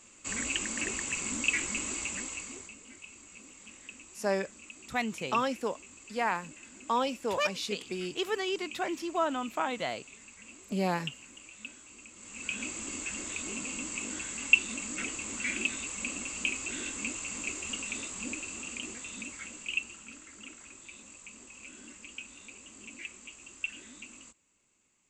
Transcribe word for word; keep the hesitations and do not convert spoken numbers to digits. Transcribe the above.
So twenty. I thought, yeah, I thought twenty? I should be... Even though you did twenty-one on Friday? Yeah.